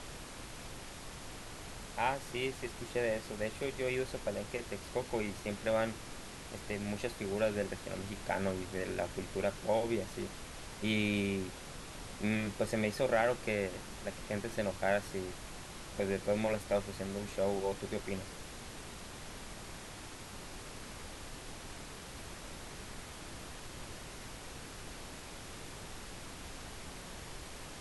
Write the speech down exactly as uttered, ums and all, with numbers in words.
Ah, sí, sí escuché de eso. De hecho, yo he ido a ese palenque de Texcoco y siempre van este, muchas figuras del regional mexicano y de la cultura pop y así. Y mm, pues se me hizo raro que la gente se enojara si pues de todos modos le estabas haciendo un show. ¿O tú qué opinas?